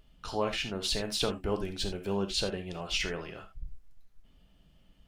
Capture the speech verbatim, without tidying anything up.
Collection of sandstone buildings in a village setting in Australia.